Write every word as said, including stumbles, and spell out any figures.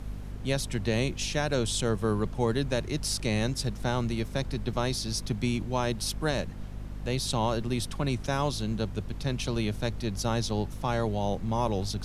Yesterday, Shadow Server reported that its scans had found the affected devices to be widespread. They saw at least twenty thousand of the potentially affected Zyxel firewall models